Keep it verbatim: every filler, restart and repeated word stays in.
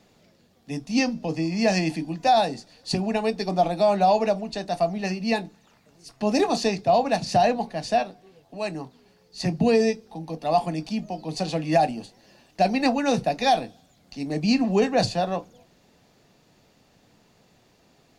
de tiempos, de días de dificultades. Seguramente cuando arrancaron la obra, muchas de estas familias dirían, ¿podremos hacer esta obra? ¿Sabemos qué hacer? Bueno, se puede con, con trabajo en equipo, con ser solidarios. También es bueno destacar que MEVIR vuelve a ser